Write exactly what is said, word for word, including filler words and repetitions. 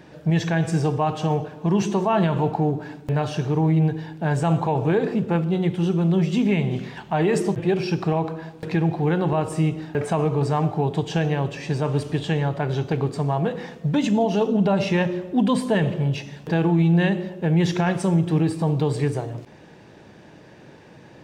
Mieszkańcy zobaczą rusztowania wokół naszych ruin zamkowych i pewnie niektórzy będą zdziwieni. A jest to pierwszy krok w kierunku renowacji całego zamku, otoczenia, oczywiście zabezpieczenia, a także tego, co mamy. Być może uda się udostępnić te ruiny mieszkańcom i turystom do zwiedzania.